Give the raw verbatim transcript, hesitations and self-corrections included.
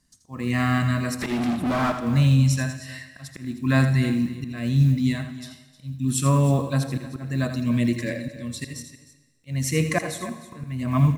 coreanas, las películas japonesas, las películas de, de la India, incluso las películas de Latinoamérica. Entonces, en ese caso, pues me llama mucho